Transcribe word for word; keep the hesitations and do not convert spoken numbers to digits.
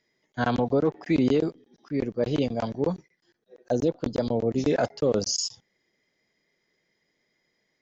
Nta mugore ukwiye kwirirwa ahinga ngo aze kujya mu buriri atoze.